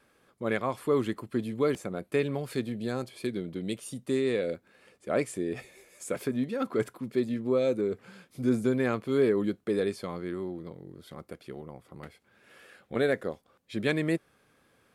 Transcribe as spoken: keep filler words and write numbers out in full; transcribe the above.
Bon, les rares fois où j'ai coupé du bois, ça m'a tellement fait du bien, tu sais, de, de m'exciter. Euh, c'est vrai que c'est, ça fait du bien, quoi, de couper du bois, de, de se donner un peu, et au lieu de pédaler sur un vélo ou, dans, ou sur un tapis roulant, enfin bref. On est d'accord. J'ai bien aimé